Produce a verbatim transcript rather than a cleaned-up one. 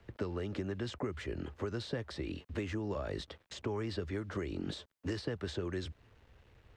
the link in the description for the sexy, visualized stories of your dreams. This episode is